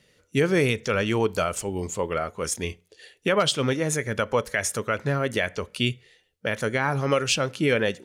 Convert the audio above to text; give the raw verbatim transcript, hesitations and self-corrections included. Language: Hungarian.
Jövő héttől a jóddal fogunk foglalkozni. Javaslom, hogy ezeket a podcastokat ne hagyjátok ki, mert a Gál hamarosan kijön egy